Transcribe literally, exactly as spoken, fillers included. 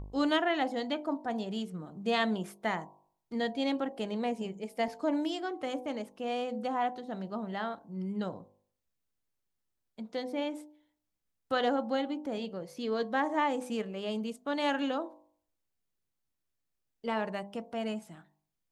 Una relación de compañerismo, de amistad. No tienen por qué ni me decir, estás conmigo, entonces tenés que dejar a tus amigos a un lado. No. Entonces, por eso vuelvo y te digo, si vos vas a decirle y a indisponerlo, la verdad qué pereza.